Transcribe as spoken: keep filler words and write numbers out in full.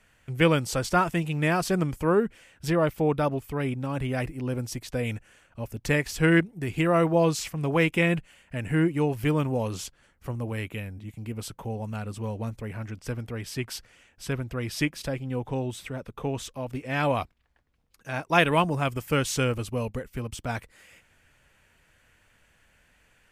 and villains. So start thinking now. Send them through zero four three three, nine eight, one one one six off the text who the hero was from the weekend and who your villain was from the weekend. You can give us a call on that as well. one three hundred, seven three six, seven three six. Taking your calls throughout the course of the hour. Uh, later on, we'll have the first serve as well. Brett Phillips back